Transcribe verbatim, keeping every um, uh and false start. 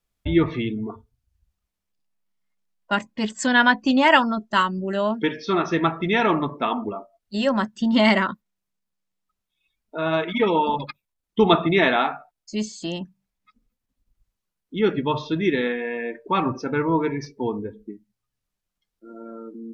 Io film. Par- persona mattiniera o nottambulo? Persona, sei mattiniera o nottambula? Io mattiniera. Eh, io, tu mattiniera? Sì, sì. Io ti posso dire, qua non saprei proprio che risponderti. Ehm,